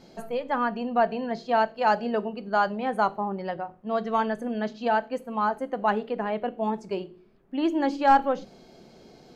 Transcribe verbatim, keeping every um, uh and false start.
से जहां दिन ब दिन नशियात के आदी लोगों की तादाद में इजाफा होने लगा। नौजवान नस्ल नशियात के इस्तेमाल से तबाही के दाहे पर पहुंच गई। पुलिस नशियात